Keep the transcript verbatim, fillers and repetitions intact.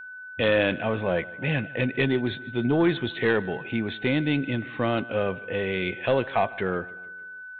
And I was like, man, and, and it was, the noise was terrible. He was standing in front of a helicopter